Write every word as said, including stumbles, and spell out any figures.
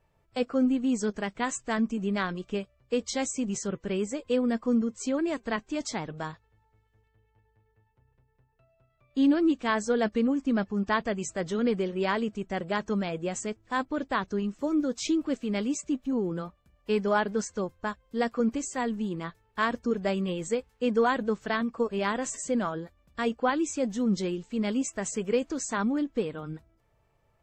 È condiviso tra cast antidinamiche, eccessi di sorprese e una conduzione a tratti acerba. In ogni caso la penultima puntata di stagione del reality targato Mediaset ha portato in fondo cinque finalisti più uno: Edoardo Stoppa, la contessa Alvina, Arthur Dainese, Edoardo Franco e Aras Senol, ai quali si aggiunge il finalista segreto Samuel Peron.